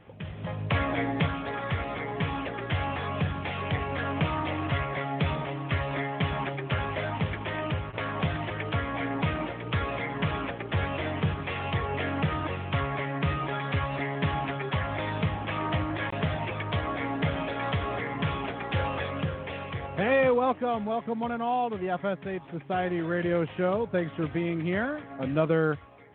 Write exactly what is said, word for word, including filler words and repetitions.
Welcome, welcome one and all to the F S H Society Radio Show. Thanks for being here. Another